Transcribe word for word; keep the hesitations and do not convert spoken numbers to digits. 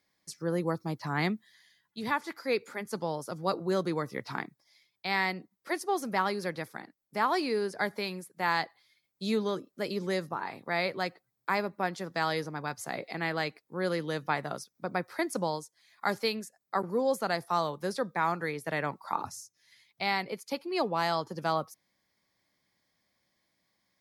it's really worth my time. You have to create principles of what will be worth your time. And principles and values are different. Values are things that you li- that you live by, right? Like I have a bunch of values on my website and I like really live by those. But my principles are things, are rules that I follow. Those are boundaries that I don't cross. And it's taken me a while to develop